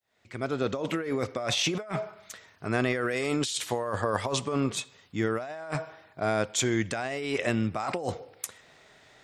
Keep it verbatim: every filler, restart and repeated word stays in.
He committed adultery with Bathsheba, and then he arranged for her husband Uriah uh, to die in battle.